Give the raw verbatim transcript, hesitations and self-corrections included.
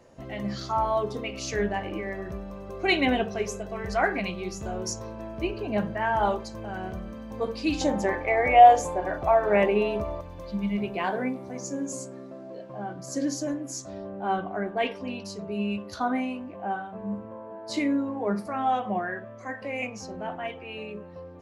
and how to make sure that you're putting them in a place that learners are going to use those. Thinking about um, locations or areas that are already community gathering places. Um, citizens um, are likely to be coming um, to or from or parking, so that might be